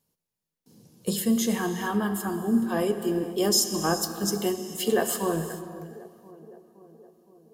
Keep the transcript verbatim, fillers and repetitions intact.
Ich wünsche Herrn Herman van Rompuy, dem ersten Ratspräsidenten, viel Erfolg.